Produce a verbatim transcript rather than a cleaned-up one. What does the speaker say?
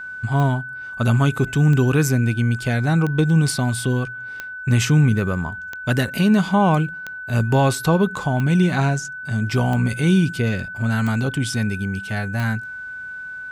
ها آدم‌هایی که تو اون دوره زندگی می‌کردن رو بدون سانسور نشون میده به ما و در عین حال بازتاب کاملی از جامعه‌ای که هنرمندا توش زندگی می‌کردن